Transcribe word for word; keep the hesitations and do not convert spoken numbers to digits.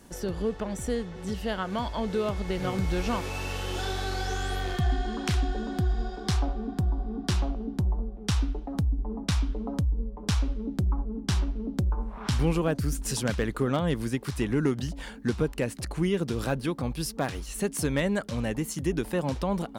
Se repenser différemment en dehors des normes de genre. Bonjour à tous, je m'appelle Colin et vous écoutez Le Lobby, le podcast queer de Radio Campus Paris. Cette semaine, on a décidé de faire entendre